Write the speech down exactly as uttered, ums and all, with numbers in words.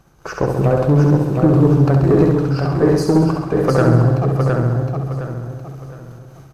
Stoffleitung, Stoffleitung, Stoffleitung, Stoffleitung, Stoffleitung, Stoffleitung, Stoffleitung, Stoffleitung, Stoffleitung,